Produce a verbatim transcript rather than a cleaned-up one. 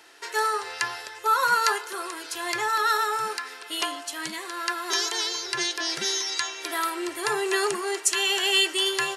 রামধনু মুছে দিয়ে